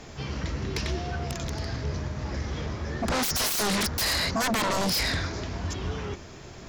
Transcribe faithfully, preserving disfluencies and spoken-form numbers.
Детский сорт, не болей.